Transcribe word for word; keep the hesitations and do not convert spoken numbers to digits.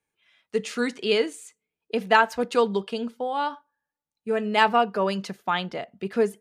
The truth is, if that's what you're looking for, you're never going to find it, because